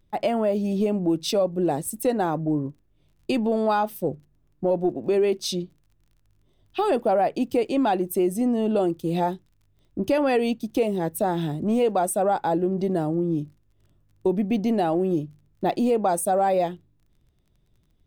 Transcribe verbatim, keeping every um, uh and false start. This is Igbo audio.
ha enweghị ihe mgbochi ọbụla site n'agbụrụ, ịbụ nwa afọ, maọbụ okpukperechi. Ha nwekwara ike ịmalite ezinụlọ nke ha, nke nwere ikike nhatanha n'ihe gbasara alụmdi na nwunye, obibi di na nwunye, na ihe gbasara ya.